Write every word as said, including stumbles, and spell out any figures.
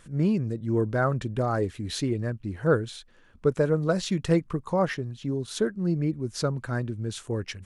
mean that you are bound to die if you see an empty hearse, but that unless you take precautions you will certainly meet with some kind of misfortune.